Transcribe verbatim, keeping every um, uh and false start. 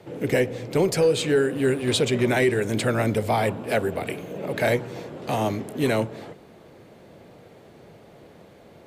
Okay, don't tell us you're you're you're such a uniter and then turn around and divide everybody. Okay, um, you know.